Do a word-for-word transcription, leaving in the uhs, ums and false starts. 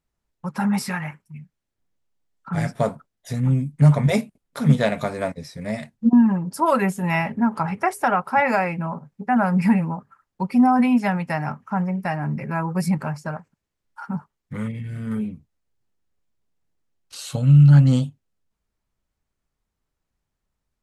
お試しあれっていうあ、感じ。やっぱ、全、なんかメッカみたいな感じなんですよね。うん、そうですね。なんか下手したら海外の下手な海よりも沖縄でいいじゃんみたいな感じみたいなんで、外国人からしたら。うーん。そんなに、